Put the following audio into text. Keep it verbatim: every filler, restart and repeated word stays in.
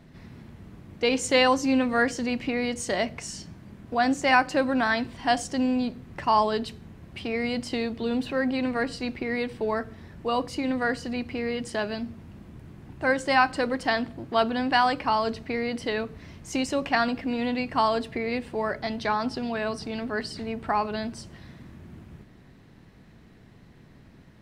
Day Sales University, Period six. Wednesday, October ninth, Hesston College, Period two, Bloomsburg University, Period four, Wilkes University, Period seven. Thursday, October tenth, Lebanon Valley College, Period two, Cecil County Community College, Period four, and Johnson Wales University, Providence,